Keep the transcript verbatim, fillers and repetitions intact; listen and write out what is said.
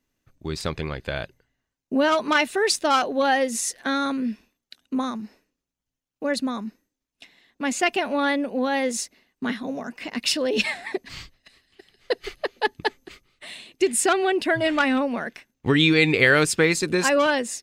with something like that? Well, my first thought was, um, Mom. Where's Mom? My second one was my homework, actually. Did someone turn in my homework? Were you in aerospace at this? I was.